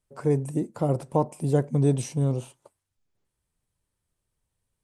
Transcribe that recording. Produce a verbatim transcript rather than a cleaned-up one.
kredi kartı patlayacak mı diye düşünüyoruz.